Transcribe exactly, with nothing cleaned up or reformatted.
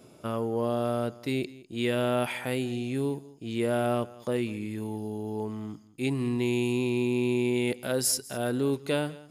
samawati ya hayyu ya qayyum inni as'aluka